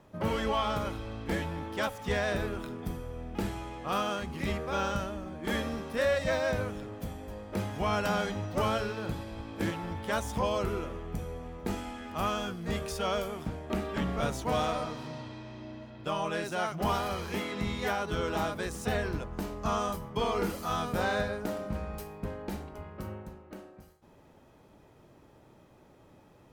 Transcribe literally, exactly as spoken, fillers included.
Bouilloire, une cafetière, un grille-pain, une théière. Voilà une poêle, une casserole, un mixeur, une passoire. Dans les armoires, il y a de la vaisselle, un bol, un verre.